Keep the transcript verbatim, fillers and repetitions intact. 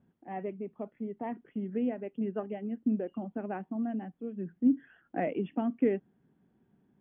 avec des propriétaires privés, avec les organismes de conservation de la nature aussi. Euh, et je pense que